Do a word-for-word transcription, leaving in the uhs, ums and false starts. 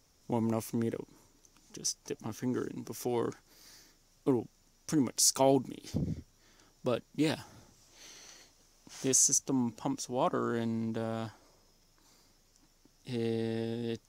warm enough for me to just dip my finger in before it'll pretty much scald me. But yeah, this system pumps water, and uh, it